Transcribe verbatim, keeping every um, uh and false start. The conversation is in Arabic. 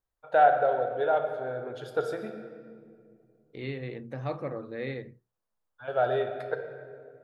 بتاع دوت بيلعب في مانشستر سيتي. ايه انت هاكر ولا ايه؟ عيب عليك.